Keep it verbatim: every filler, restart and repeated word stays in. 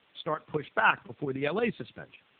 start pushed back before the L A suspension.